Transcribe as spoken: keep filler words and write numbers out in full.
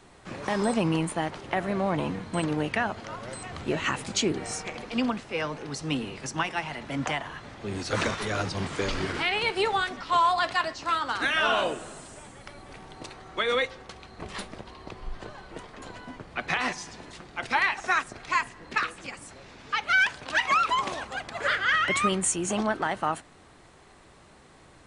And living means that every morning, when you wake up, you have to choose. Okay, if anyone failed, it was me, because my guy had a vendetta. Please, I've got the odds on failure. Any of you on call? I've got a trauma. No! Wait, wait, wait. I passed. I passed. I passed, passed, passed, yes. I passed! I passed! Between seizing what life offers